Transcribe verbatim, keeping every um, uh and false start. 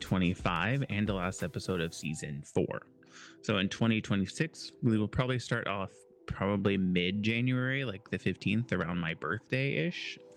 twenty-five and the last episode of season four. So in twenty twenty-six, we will probably start off probably mid-January, like the fifteenth, around my birthday-ish.